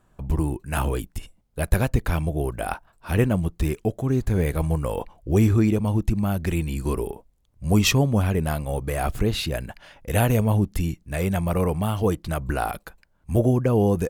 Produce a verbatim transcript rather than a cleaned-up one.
Blue na White. Gatagati ka mugunda hari na muti ukurite wega muno wihuire mahuti ma green iguru. Mwisho umwe hari na ng'ombe ya Fresian iraria mahuti na ina maroro ma white na black. Mugunda wothe